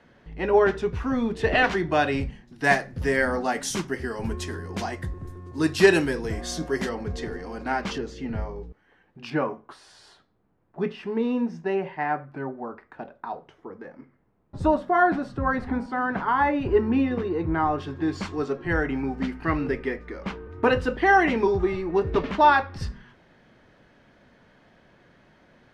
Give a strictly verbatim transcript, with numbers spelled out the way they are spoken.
in order to prove to everybody that they're like superhero material, like legitimately superhero material, and not just, you know, jokes. Which means they have their work cut out for them. So as far as the story is concerned, I immediately acknowledged that this was a parody movie from the get-go. But it's a parody movie with the plot